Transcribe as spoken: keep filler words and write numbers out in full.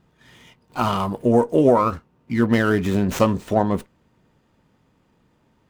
um, or or your marriage is in some form of